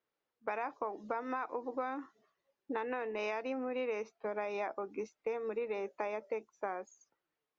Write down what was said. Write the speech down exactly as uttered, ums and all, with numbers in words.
Barack Obama ubwo na none yari muri resitora ya Austin muri leta ya Texas.